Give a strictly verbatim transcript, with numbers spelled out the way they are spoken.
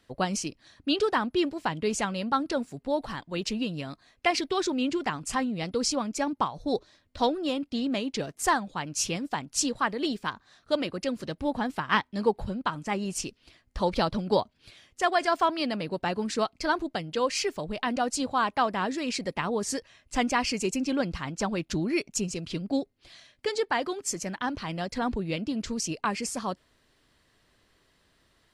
关系。民主党并不反对向联邦政府拨款维持运营，但是多数民主党参议员都希望将保护童年抵美者暂缓遣返计划的立法和美国政府的拨款法案能够捆绑在一起，投票通过。在外交方面呢，美国白宫说，特朗普本周是否会按照计划到达瑞士的达沃斯参加世界经济论坛，将会逐日进行评估。根据白宫此前的安排呢，特朗普原定出席二十四号